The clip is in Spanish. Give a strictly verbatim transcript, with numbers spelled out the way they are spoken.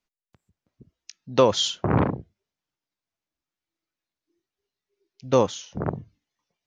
dos, dos,